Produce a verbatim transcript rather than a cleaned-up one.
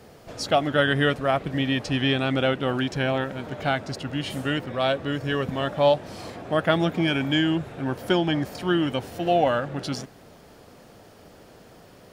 Scott McGregor here with Rapid Media T V, and I'm at Outdoor Retailer at the C A C Distribution booth, the Riot booth here with Mark Hall. Mark, I'm looking at a new, and we're filming through the floor, which is